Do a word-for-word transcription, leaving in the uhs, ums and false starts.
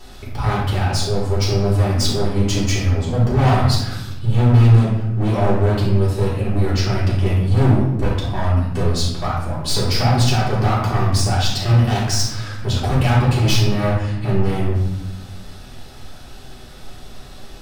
podcasts or virtual events or YouTube channels or blogs. You name it, we are working with it, and we are trying to get you booked on those platforms. So travis chappell dot com slash ten x. There's a quick application there, and then